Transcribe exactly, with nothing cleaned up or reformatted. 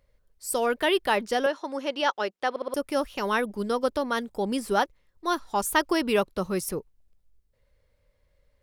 চৰকাৰী কাৰ্যালয়সমূহে দিয়া অত্যাৱশ্যকীয় সেৱাৰ গুণগত মান কমি যোৱাত মই সঁচাকৈয়ে বিৰক্ত হৈছোঁ।